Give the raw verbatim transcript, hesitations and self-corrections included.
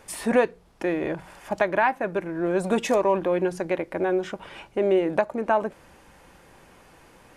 сүрөт фотография bir өзгөчө ролду ойносо керек. Анан ушу эми документалдык